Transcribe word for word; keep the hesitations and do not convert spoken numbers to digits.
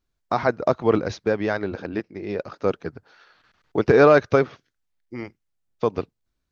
احد اكبر الاسباب يعني اللي خلتني ايه اختار كده. وانت ايه رايك طيب؟ مم. اتفضل.